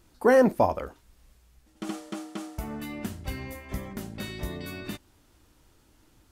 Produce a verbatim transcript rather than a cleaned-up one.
grandfather,